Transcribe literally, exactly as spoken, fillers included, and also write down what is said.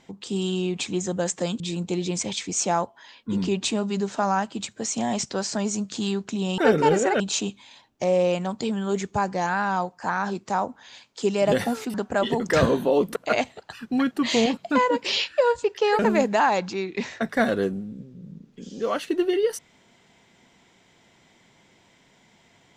que utiliza bastante de inteligência artificial, hum. e que eu tinha ouvido falar que, tipo assim, ah, situações em que o cliente, é, cara, né? será que a gente é, não terminou de pagar o carro e tal, que ele era é. configurado para voltar. O carro volta. É. Muito bom. Era, eu fiquei, na verdade... Ah, cara, eu acho que deveria ser.